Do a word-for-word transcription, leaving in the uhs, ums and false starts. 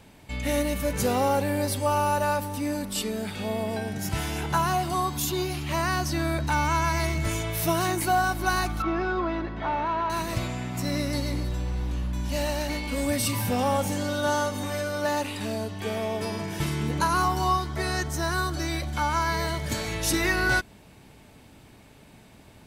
And if a daughter is what our future holds, I hope she has your eyes, finds love like you and I did, yeah. But when she falls in love, we'll let her go, and I'll walk her down the aisle. She'll